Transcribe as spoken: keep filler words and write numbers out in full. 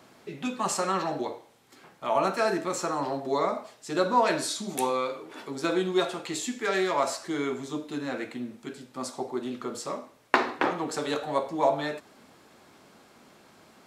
et deux pinces à linge en bois. Alors l'intérêt des pinces à linge en bois, c'est d'abord elles s'ouvrent, vous avez une ouverture qui est supérieure à ce que vous obtenez avec une petite pince crocodile comme ça. Donc ça veut dire qu'on va pouvoir mettre